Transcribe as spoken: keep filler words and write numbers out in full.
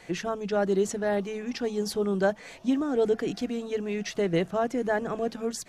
Yaşam mücadelesi verdiği üç ayın sonunda yirmi Aralık iki bin yirmi üç'te vefat eden amatör